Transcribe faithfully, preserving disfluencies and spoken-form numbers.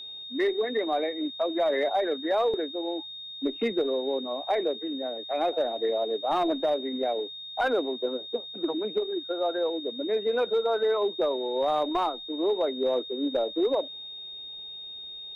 လေကွင်းတွေမှာလည်းဆောက်ကြတယ်အဲ့တော့တရားဥပဒေသုံးမရှိသလိုဘောနော်အဲ့လိုပြင်ကြတယ်ဌာနဆိုင်ရာတွေကလည်းဘာမှမတားစီရဘူးအဲ့လိုပုံစံမျိုးမင်းတို့ဆွေးထားတဲ့ဥစ္စာမနေချင်းလည်းဆွေးထားတဲ့ဥစ္စာကိုဟာမသူတို့ကရောဆိုပြီးတော့သူတို့က